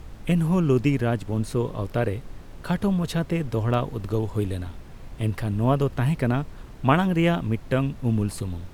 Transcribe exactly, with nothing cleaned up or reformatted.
ᱮᱱᱦᱚᱸ ᱞᱳᱫᱤ ᱨᱟᱡᱽᱵᱚᱝᱥᱚ ᱟᱣᱛᱟᱨᱮ ᱠᱷᱟᱴᱚ ᱢᱟᱪᱷᱟᱛᱮ ᱫᱚᱦᱲᱟ ᱩᱫᱽᱜᱟᱹᱣ ᱦᱩᱭ ᱞᱮᱱᱟ, ᱮᱱᱠᱷᱟᱱ ᱱᱚᱣᱟ ᱫᱚ ᱛᱟᱦᱮᱸ ᱠᱟᱱᱟ ᱢᱟᱲᱟᱝ ᱨᱮᱭᱟᱜ ᱢᱤᱫᱴᱟᱝ ᱩᱢᱩᱞ ᱥᱩᱢᱩᱝ ᱾